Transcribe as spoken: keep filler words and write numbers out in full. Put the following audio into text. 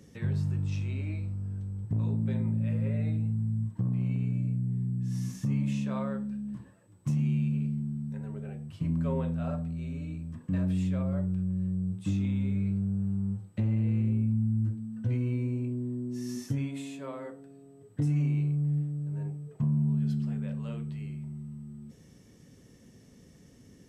There's the G, open A, B, C sharp, D, and then we're going to keep going up, E, F sharp, G, A, B, C sharp, D, and then we'll just play that low D.